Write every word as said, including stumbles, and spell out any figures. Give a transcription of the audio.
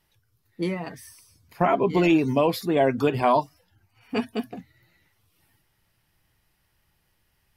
Yes. Probably yes. mostly our good health.